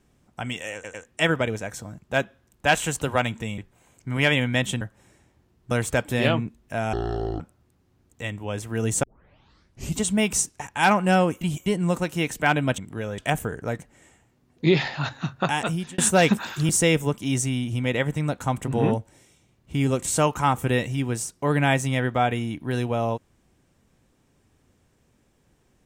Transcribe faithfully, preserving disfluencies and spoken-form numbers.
I mean, everybody was excellent. That That's just the running theme. I mean, we haven't even mentioned Miller stepped in yeah. uh, and was really – he just makes – I don't know. He didn't look like he expounded much really effort. Like, yeah, uh, he just like – he saved look easy. He made everything look comfortable. Mm-hmm. He looked so confident. He was organizing everybody really well.